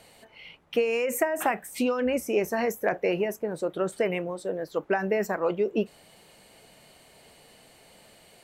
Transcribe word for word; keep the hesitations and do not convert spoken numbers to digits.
que esas acciones y esas estrategias que nosotros tenemos en nuestro plan de desarrollo y